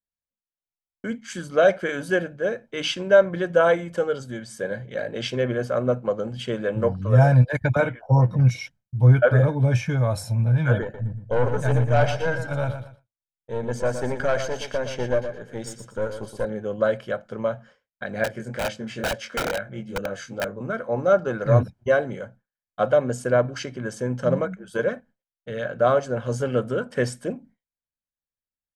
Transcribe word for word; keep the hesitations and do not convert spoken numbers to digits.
üç yüz like ve üzerinde eşinden bile daha iyi tanırız diyor biz seni. Yani eşine bile anlatmadığın şeyleri, noktaları. Yani ne kadar korkunç boyutlara Tabii, ulaşıyor aslında, değil mi? tabii. Orada senin Yani karşına maddi zarar. e, mesela senin karşına çıkan şeyler e, Facebook'ta, sosyal medyada like yaptırma. Hani herkesin karşına bir şeyler çıkıyor ya. Videolar, şunlar bunlar. Onlar da öyle Evet. random gelmiyor. Adam mesela bu şekilde seni tanımak üzere e, daha önceden hazırladığı testin